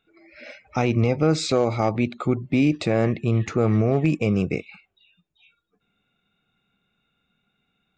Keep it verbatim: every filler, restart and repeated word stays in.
I never saw how it could be turned into a movie anyway.